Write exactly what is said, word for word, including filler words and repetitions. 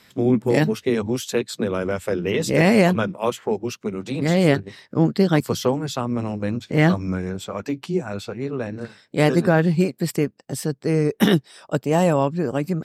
smule på ja. måske at huske teksten, eller i hvert fald læse ja, ja. det, men også på at huske melodien. Ja, ja. Jo, det er rigtigt. Få sunget sammen med nogle mennesker, ja. som, øh, så, og det giver altså et eller andet. Ja, det gør det helt bestemt. Altså, det, og det har jeg jo oplevet rigtig